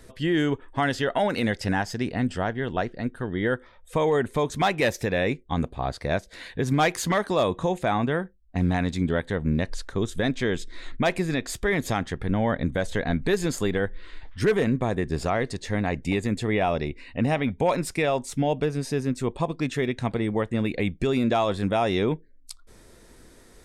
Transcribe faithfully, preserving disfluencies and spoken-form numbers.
you harness your own inner tenacity and drive your life and career forward. Folks, my guest today on the podcast is Mike Smerklo, co-founder and managing director of Next Coast Ventures. Mike is an experienced entrepreneur, investor, and business leader driven by the desire to turn ideas into reality. And having bought and scaled small businesses into a publicly traded company worth nearly a billion dollars in value,